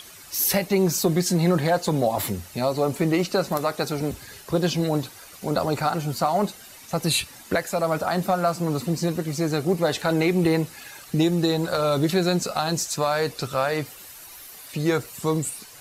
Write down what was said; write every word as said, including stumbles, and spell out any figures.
Settings so ein bisschen hin und her zu morphen. Ja, so empfinde ich das. Man sagt ja zwischen britischem und, und amerikanischem Sound. Das hat sich Blackstar damals einfallen lassen und das funktioniert wirklich sehr, sehr gut, weil ich kann neben den, neben den, äh, wie viel sind es? Eins, zwei, drei, vier, fünf,